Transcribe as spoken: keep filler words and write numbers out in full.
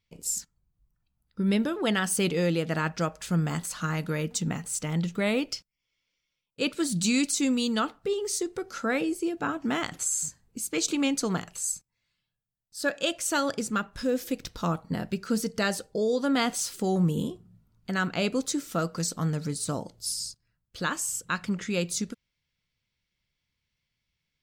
Remember when I said earlier that I dropped from maths higher grade to maths standard grade? It was due to me not being super crazy about maths, especially mental maths. So Excel is my perfect partner because it does all the maths for me and I'm able to focus on the results. Plus, I can create super